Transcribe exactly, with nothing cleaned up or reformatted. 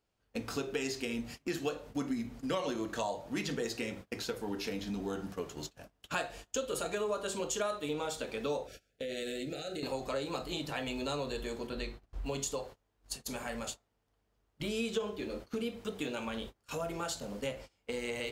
And clip-based game is what would we normally would call region-based game, except for we're changing the word in Pro Tools ten. はい。ちょっと先ほど私もちらっと言いましたけど、えー、今、アンディの方から今いいタイミングなのでということで、もう一度説明入りました。リージョンっていうのがクリップっていう名前に変わりましたので、えー